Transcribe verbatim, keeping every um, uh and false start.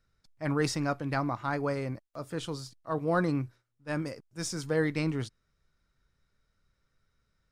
and racing up and down the highway, and officials are warning them this is very dangerous.